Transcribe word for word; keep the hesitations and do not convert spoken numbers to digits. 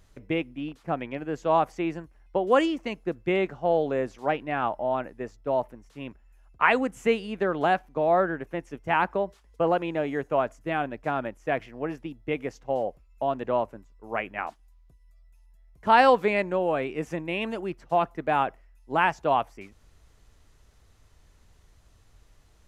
a big need coming into this offseason. But what do you think the big hole is right now on this Dolphins team? I would say either left guard or defensive tackle, but let me know your thoughts down in the comments section. What is the biggest hole on the Dolphins right now? Kyle Van Noy is a name that we talked about last offseason.